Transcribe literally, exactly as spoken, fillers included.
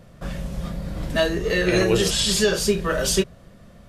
Now, uh, this, this is a secret. A secret.